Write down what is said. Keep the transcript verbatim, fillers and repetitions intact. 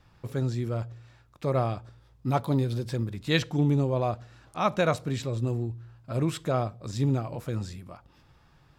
ofenzíva, ktorá nakoniec v decembri tiež kulminovala a teraz prišla znovu ruská zimná ofenzíva.